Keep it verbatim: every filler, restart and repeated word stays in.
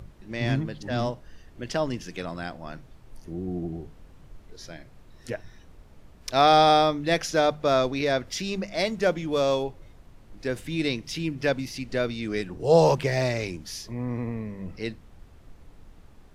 Man, mm-hmm. Mattel, mm-hmm. Mattel needs to get on that one. Ooh, just saying. Yeah. Um. Next up, uh, we have Team N W O defeating Team W C W in War Games. Mm. It